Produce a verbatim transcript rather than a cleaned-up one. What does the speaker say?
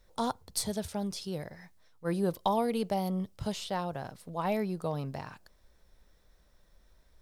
up to the frontier where you have already been pushed out of? Why are you going back?